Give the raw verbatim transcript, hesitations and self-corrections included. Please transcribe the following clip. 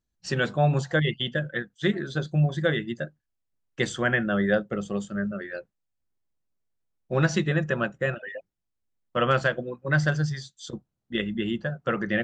Si no es como música viejita, eh, sí, o sea, es como música viejita que suena en Navidad, pero solo suena en Navidad. Unas sí tienen temática de Navidad, pero o sea, como una salsa así sub- vie- viejita, pero que tiene